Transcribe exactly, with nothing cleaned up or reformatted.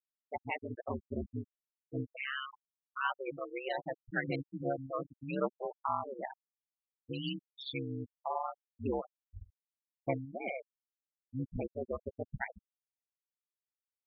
the heavens opened, and now Ave Maria has turned into the most beautiful aria. These shoes are yours. And then you take a look at the price.